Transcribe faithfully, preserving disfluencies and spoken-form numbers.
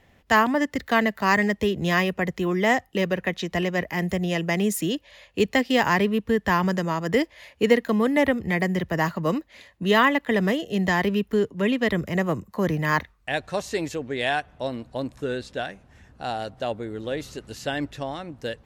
தாமதத்திற்கான காரணத்தை நியாயப்படுத்தியுள்ள லேபர் கட்சி தலைவர் ஆந்தனி அல்பனீசி இத்தகைய அறிவிப்பு தாமதமாவது இதற்கு முன்னரும் நடந்திருப்பதாகவும் வியாழக்கிழமை இந்த அறிவிப்பு வெளிவரும் எனவும் கூறினார். Our costings will be out on on Thursday. Uh, they'll be released at the same time that